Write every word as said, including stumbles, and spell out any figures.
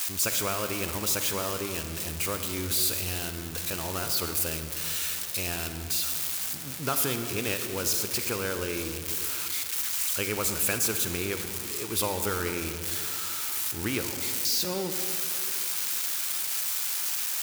sexuality and homosexuality and, and drug use and, and all that sort of thing. And nothing in it was particularly, like, it wasn't offensive to me. It, it was all very real. So